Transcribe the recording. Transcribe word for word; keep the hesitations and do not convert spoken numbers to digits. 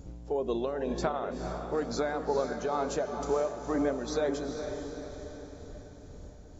for the learning time. For example, under John chapter twelve, the three member section,